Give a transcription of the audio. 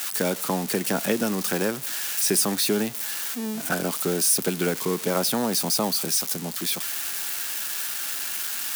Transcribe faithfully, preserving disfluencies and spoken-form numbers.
Quand quelqu'un aide un autre élève, c'est sanctionné, mmh. alors que ça s'appelle de la coopération, et sans ça, on serait certainement plus sûr.